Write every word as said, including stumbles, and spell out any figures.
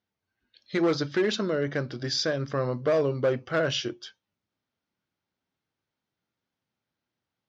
He was the first American to descend from a balloon by parachute.